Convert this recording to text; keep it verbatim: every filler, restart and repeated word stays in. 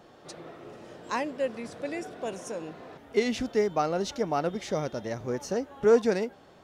and the displaced person. এই ইস্যুতে বাংলাদেশকে মানবিক সহায়তা দেওয়া হয়েছে, প্রয়োজনে